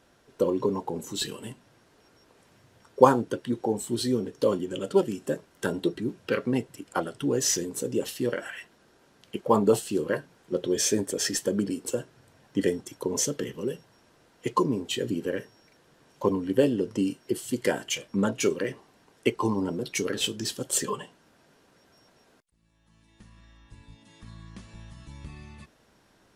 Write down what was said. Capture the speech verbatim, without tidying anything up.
tolgono confusione. Quanta più confusione togli dalla tua vita, tanto più permetti alla tua essenza di affiorare. E quando affiora, la tua essenza si stabilizza, diventi consapevole e cominci a vivere con un livello di efficacia maggiore e con una maggiore soddisfazione.